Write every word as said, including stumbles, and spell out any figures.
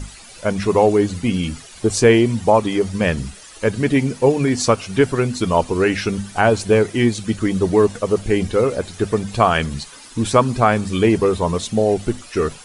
and should always be, the same body of men, admitting only such difference in operation as there is between the work of a painter at different times, who sometimes labors on a small picture